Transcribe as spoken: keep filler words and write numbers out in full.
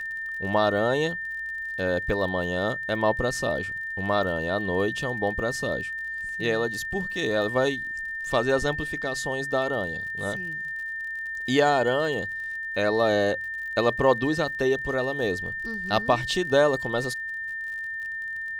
Uma aranha é, pela manhã é mau presságio. Uma aranha à noite é um bom presságio. Sim. E aí ela diz, por quê? Ela vai fazer as amplificações da aranha, né? Sim. E a aranha, ela, é, ela produz a teia por ela mesma. Uhum. A partir dela, começa a